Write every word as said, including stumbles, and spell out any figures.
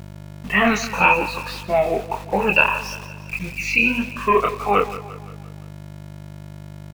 Dense clouds of smoke or dust can be seen through a portal.